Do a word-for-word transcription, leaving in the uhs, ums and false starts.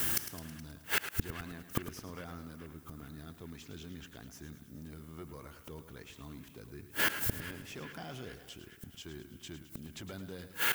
rozsądne działania, które są realne do wykonania, to myślę, że mieszkańcy w wyborach to określą i wtedy się okaże, czy, czy, czy, czy będę